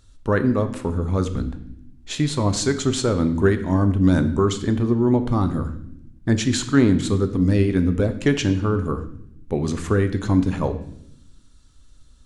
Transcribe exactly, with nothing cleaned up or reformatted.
brightened up for her husband. She saw six or seven great armed men burst into the room upon her, and she screamed so that the maid in the back kitchen heard her, but was afraid to come to help.